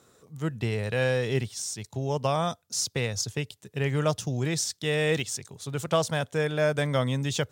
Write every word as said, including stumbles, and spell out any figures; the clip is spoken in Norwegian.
vurdere risiko, og da spesifikt regulatorisk risiko. Så du får ta oss med til den gangen de kjøpte